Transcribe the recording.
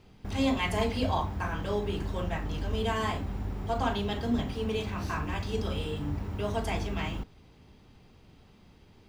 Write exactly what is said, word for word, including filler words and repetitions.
ถ้าอย่างนั้นจะให้พี่ออกตามโดบีกคนแบบนี้ก็ไม่ได้เพราะตอนนี้มันก็เหมือนพี่ไม่ได้ทำตามหน้าที่ตัวเองโดเข้าใจใช่ไหม